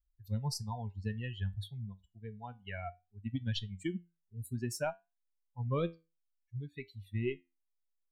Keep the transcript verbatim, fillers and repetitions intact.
Vraiment, c'est marrant, je dis à Miel, j'ai l'impression de me retrouver, moi, il y a, au début de ma chaîne YouTube, où on faisait ça en mode, je me fais kiffer,